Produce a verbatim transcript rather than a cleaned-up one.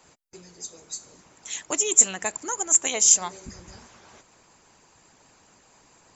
удивительно как много настоящего